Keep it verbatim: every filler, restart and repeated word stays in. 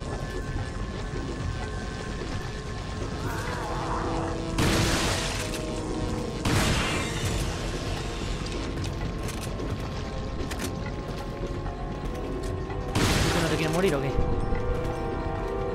¿No te quieren morir o qué?